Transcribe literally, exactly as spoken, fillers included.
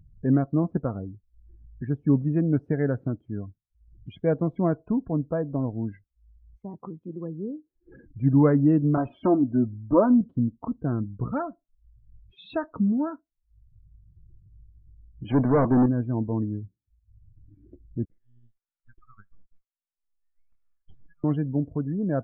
Et maintenant, c'est pareil. Je suis obligé de me serrer la ceinture. Je fais attention à tout pour ne pas être dans le rouge. C'est à cause du loyer? Du loyer de ma chambre de bonne qui me coûte un bras chaque mois. Je vais devoir déménager en banlieue. Et puis, manger de bons produits, mais à